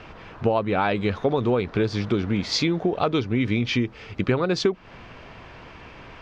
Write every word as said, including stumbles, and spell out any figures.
Bob Iger comandou a empresa de dois mil e cinco a dois mil e vinte e permaneceu